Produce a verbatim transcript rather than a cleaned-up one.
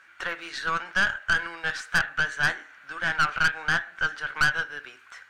Trebisonda en un estat vassall durant el regnat del germà de David.